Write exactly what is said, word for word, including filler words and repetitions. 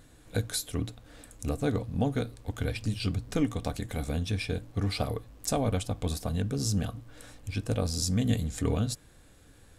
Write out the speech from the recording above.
extrude. Dlatego mogę określić, żeby tylko takie krawędzie się ruszały. Cała reszta pozostanie bez zmian. Jeżeli teraz zmienię influence,